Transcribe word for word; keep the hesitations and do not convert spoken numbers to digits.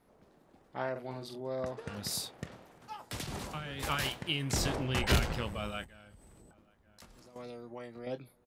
I have one as well. Yes. I I instantly got killed by that guy. Is that why they're wearing red?